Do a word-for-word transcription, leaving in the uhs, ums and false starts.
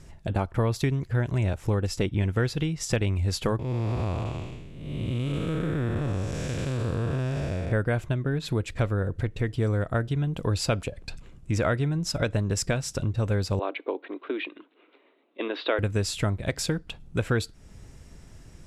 a doctoral student currently at Florida State University studying historical paragraph numbers which cover a particular argument or subject. These arguments are then discussed until there is a logical conclusion. In the start of this strunk excerpt, the first